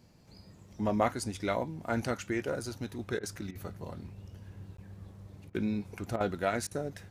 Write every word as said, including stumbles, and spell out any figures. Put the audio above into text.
Und man mag es nicht glauben, einen Tag später ist es mit U P S geliefert worden. Ich bin total begeistert.